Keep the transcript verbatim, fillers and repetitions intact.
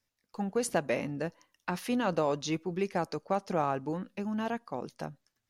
Con questa band ha fino ad oggi pubblicato quattro album e una raccolta.